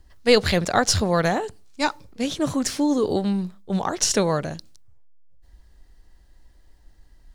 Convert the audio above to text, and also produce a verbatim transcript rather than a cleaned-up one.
ben je op een gegeven moment arts geworden, hè? Ja. Weet je nog hoe het voelde om, om arts te worden?